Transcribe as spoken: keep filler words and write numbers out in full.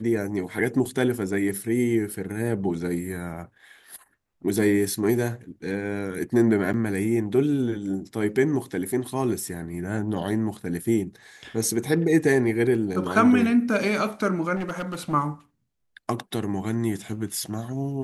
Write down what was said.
دي يعني، وحاجات مختلفة زي فري في الراب، وزي وزي اسمه ايه ده، اه اتنين بمقام ملايين. دول التايبين مختلفين خالص يعني، ده نوعين مختلفين. بس بتحب ايه تاني غير طب النوعين خمن دول؟ انت ايه اكتر مغني بحب اسمعه. اكتر مغني بتحب تسمعه؟